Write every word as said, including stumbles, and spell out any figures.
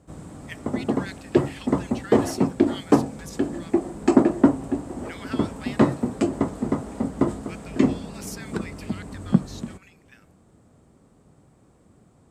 and redirect it and help them try to see the promise amidst the problem. You know how it landed? But the whole assembly talked about stoning them.